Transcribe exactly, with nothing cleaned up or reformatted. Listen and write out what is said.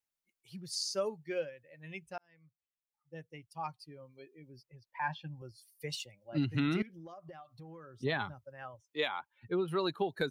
he was so good. And anytime that they talked to him, it was his passion was fishing. Like mm-hmm. the dude loved outdoors, yeah. like nothing else. Yeah, it was really cool because